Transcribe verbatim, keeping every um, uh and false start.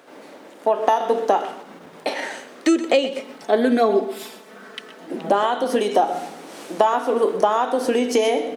पोटात दुखता, toothache, hello दात उसळीता, दात दात उसळीचे